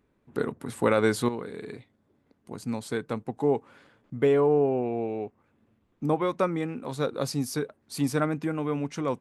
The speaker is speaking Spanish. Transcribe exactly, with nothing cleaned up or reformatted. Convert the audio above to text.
Pero pues fuera de eso, eh, pues no sé, tampoco veo, no veo también, o sea, a sincer- sinceramente yo no veo mucho la